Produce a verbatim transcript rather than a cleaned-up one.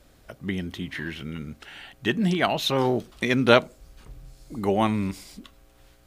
at being teachers. And didn't he also end up going